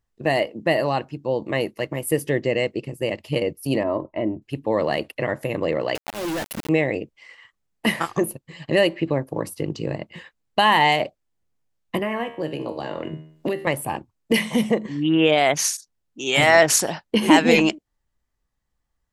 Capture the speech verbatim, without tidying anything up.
But but a lot of people, my like my sister did it because they had kids, you know, and people were like in our family were like, oh, you have to be married. Oh. So I feel like people are forced into it. But and I like living alone with my son. Yes. Yes. Having